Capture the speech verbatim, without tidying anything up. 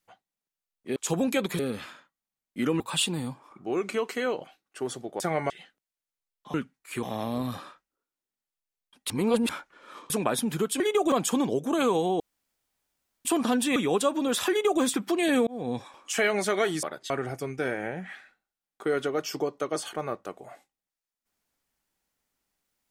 예, 저분께도 그 이름을 하시네요. 뭘 기억해요? 줘서 보고 이상한 말이. 뭘 기억... 아... 김민관 계속 말씀드렸지 살리려고만 저는 억울해요. 전 단지 여자분을 살리려고 했을 뿐이에요. 최 형사가 이 말을 하던데 그 여자가 죽었다가 살아났다고.